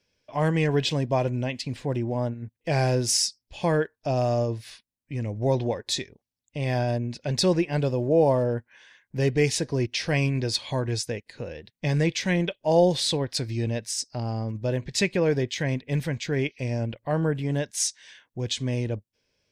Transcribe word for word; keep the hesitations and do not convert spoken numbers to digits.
Army originally bought it in nineteen forty-one as part of, you know, World War Two. And until the end of the war, they basically trained as hard as they could. And they trained all sorts of units, um, but in particular, they trained infantry and armored units, which made a